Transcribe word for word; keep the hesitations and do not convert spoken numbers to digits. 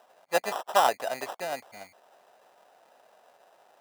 Let us try to understand him.